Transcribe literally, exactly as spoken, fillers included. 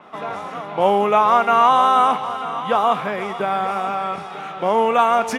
مولانا يا حيدر مولا